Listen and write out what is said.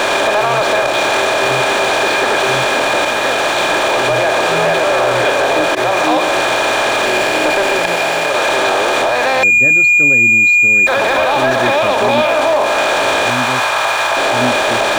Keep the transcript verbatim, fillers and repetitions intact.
Dennis Delaney's story.